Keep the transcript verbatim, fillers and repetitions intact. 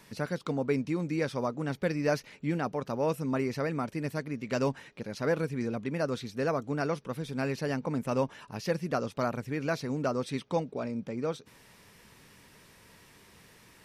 Mensajes como veintiún días o vacunas perdidas y una portavoz, María Isabel Martínez, ha criticado que tras haber recibido la primera dosis de la vacuna, los profesionales hayan comenzado a ser citados para recibir la segunda dosis con cuarenta y dos